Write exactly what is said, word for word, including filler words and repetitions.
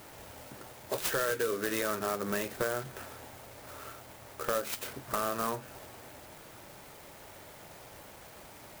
I'll try to do a video on how to make that. Crushed mono.